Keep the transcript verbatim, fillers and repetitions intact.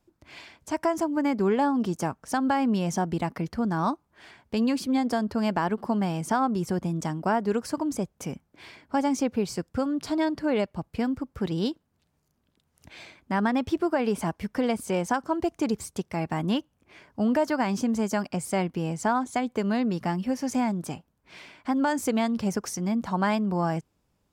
착한 성분의 놀라운 기적 썬바이미에서 미라클 토너, 백육십 년 전통의 마루코메에서 미소된장과 누룩소금 세트, 화장실 필수품 천연 토일렛 퍼퓸 푸풀이, 나만의 피부관리사 뷰클래스에서 컴팩트 립스틱 갈바닉, 온가족 안심세정 에스알비에서 쌀뜨물 미강 효소 세안제, 한 번 쓰면 계속 쓰는 더마앤모어에서